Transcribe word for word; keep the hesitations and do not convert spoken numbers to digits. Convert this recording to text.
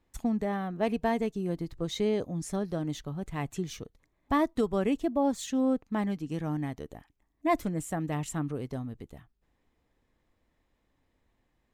خوندم، ولی بعد اگه یادت باشه اون سال دانشگاه ها تعطیل شد. بعد دوباره که باز شد منو دیگه راه ندادن. نتونستم درسم رو ادامه بدم.